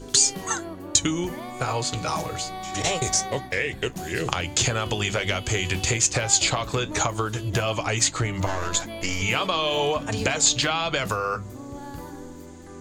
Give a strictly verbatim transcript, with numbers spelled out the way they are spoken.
two thousand dollars. Jeez. Okay, good for you. I cannot believe I got paid to taste test chocolate-covered Dove ice cream bars. Yummo! Best job ever.